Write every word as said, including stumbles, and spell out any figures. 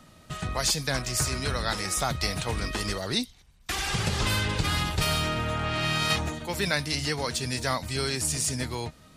Washington D C မြို့တော်ကနေစတင်ထုတ်လွှင့်ပေးနေပါပြီ။ COVID nineteen အရေးပေါ်အခြေအနေကြောင့် V O A စီစဉ်တွေကို